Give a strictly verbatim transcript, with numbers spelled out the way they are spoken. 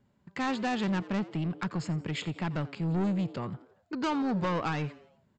Každá žena predtým, ako sem prišli kabelky Louis Vuitton, k domu bol aj